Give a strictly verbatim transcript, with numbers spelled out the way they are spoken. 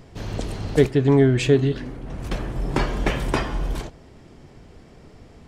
Beklediğim gibi bir şey değil.